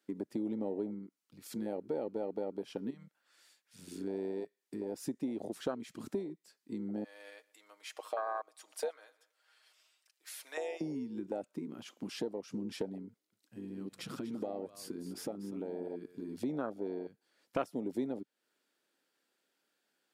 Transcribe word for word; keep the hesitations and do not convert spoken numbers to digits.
בטיול עם ההורים לפני הרבה הרבה הרבה הרבה שנים, ועשיתי חופשה משפחתית עם, עם המשפחה המצומצמת, לפני לדעתי משהו כמו שבע או שמונה שנים, עוד כשחיינו בארץ, נסענו לווינה וטסנו לווינה,